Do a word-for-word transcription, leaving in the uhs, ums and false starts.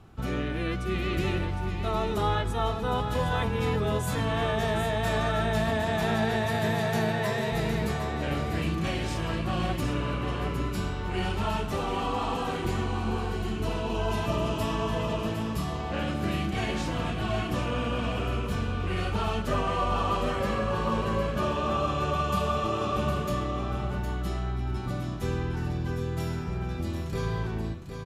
Pity the lives of the poor, he will save. Every nation on earth will adore you, Lord. Every nation on earth will adore you,